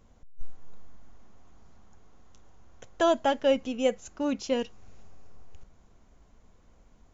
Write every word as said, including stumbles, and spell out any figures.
кто такой певец кучер